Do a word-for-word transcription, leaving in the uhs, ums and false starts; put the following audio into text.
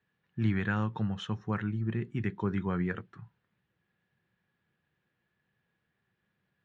Liberado como software libre y de código abierto.